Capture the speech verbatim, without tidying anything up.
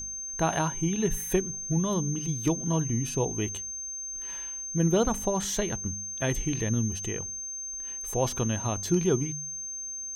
der er hele fem hundrede millioner lysår væk. Men hvad der forårsager den, er et helt andet mysterium. Forskerne har tidligere vist,